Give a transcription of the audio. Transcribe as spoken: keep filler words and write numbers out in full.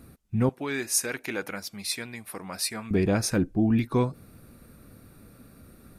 No puede ser que la transmisión de información veraz al público